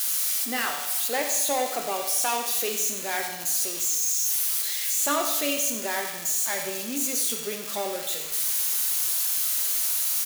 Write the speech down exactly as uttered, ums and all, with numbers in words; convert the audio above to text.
Now, let's talk about south-facing garden spaces. South-facing gardens are the easiest to bring color to.